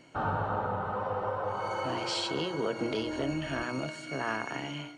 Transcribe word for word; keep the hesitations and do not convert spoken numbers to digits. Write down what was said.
Why, she wouldn't even harm a fly.